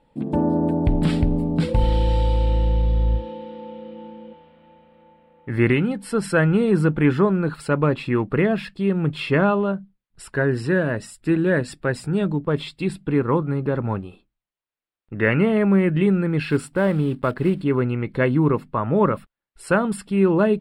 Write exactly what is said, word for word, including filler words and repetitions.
Вереница саней, запряженных в собачьи упряжки, мчала, скользя, стелясь по снегу почти с природной гармонией. Гоняемые длинными шестами и покрикиваниями каюров-поморов, самские лайки